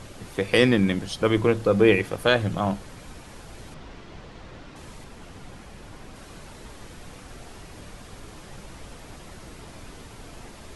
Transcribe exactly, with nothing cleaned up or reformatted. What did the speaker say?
في حين ان مش ده بيكون الطبيعي، ففاهم اه.